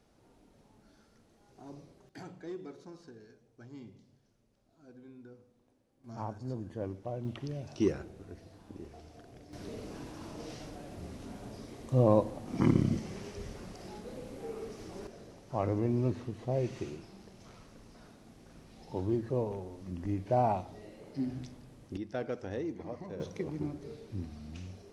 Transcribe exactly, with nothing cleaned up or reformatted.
अब कई वर्षों से वहीं अरविंद आपने जलपान किया किया अरविंद सोसाइटी वो भी तो गीता गीता का तो है ही बहुत है उसके बिना